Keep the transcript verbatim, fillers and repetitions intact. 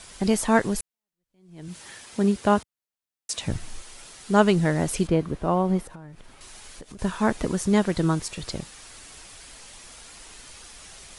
and his heart was sad within him when he thought he lost her, loving her as he did with all his heart, but with a heart that was never demonstrative.